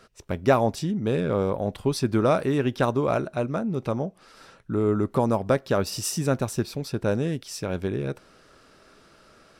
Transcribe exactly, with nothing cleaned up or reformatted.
c'est pas garanti, mais euh, entre ces deux-là et Ricardo Al- Allman notamment, le, le cornerback qui a réussi six interceptions cette année et qui s'est révélé être